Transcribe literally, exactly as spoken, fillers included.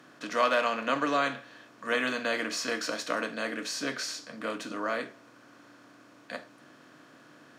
To draw that on a number line, greater than negative six, I start at negative six and go to the right.